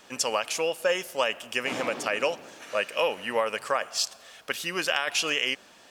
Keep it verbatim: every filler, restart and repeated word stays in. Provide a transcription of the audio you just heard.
intellectual faith, like giving him a title, like, oh, you are the Christ. But he was actually able